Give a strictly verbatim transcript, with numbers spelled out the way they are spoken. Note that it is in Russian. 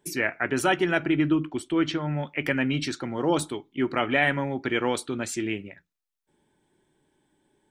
обязательно приведут к устойчивому экономическому росту и управляемому приросту населения.